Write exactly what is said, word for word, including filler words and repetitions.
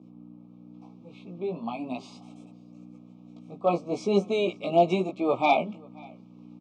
This should be minus, because this is the energy that you had.